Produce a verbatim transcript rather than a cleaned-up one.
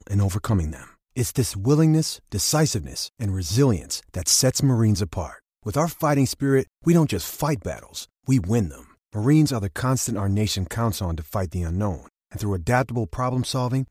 in overcoming them. It's this willingness, decisiveness, and resilience that sets Marines apart. With our fighting spirit, we don't just fight battles, we win them. Marines are the constant our nation counts on to fight the unknown. And through adaptable problem solving,